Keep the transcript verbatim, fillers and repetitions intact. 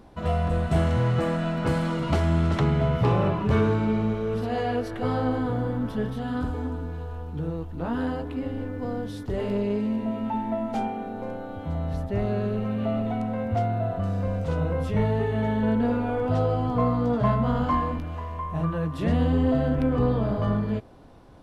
Looked like it was staying, staying. A general am I, and a general only.